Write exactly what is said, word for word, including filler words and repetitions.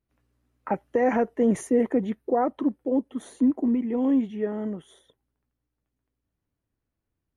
A Terra tem cerca de quatro ponto cinco milhões de anos.